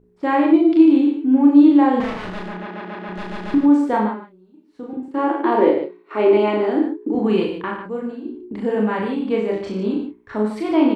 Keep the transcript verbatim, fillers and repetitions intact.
जारिमिनगिरि मुनिलाल मुज्जामानीनि सुबुंसार आरो हायनायानो गुबैयै आकबरनि धोरोमारि गेजेरथिनि खावसे दायनिगिरि।